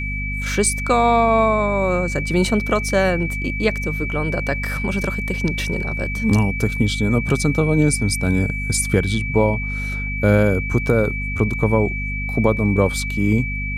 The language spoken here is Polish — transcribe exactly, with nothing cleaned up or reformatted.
wszystko za dziewięćdziesiąt procent? I jak to wygląda tak może trochę technicznie nawet? No technicznie, no procentowo nie jestem w stanie stwierdzić, bo e, płytę produkował Kuba Dąbrowski,